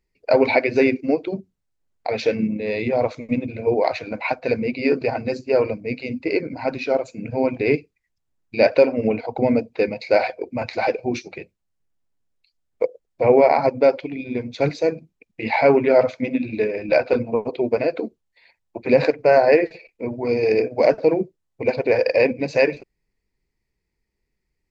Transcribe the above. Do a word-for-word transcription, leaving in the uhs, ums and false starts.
اول حاجه زي في موته، علشان يعرف مين اللي هو، عشان لما حتى لما يجي يقضي على الناس دي او لما يجي ينتقم محدش يعرف ان هو اللي ايه اللي قتلهم، والحكومه ما ت- ما تلاحق ما تلاحقهوش وكده. فهو قعد بقى طول المسلسل بيحاول يعرف مين اللي اللي قتل مراته وبناته، وفي الاخر بقى عرف و- وقتله. وفي الاخر الناس عرفت